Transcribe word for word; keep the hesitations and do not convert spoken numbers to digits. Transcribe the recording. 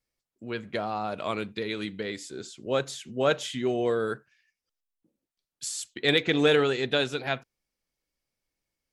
with God on a daily basis? What's what's your, and it can literally, it doesn't have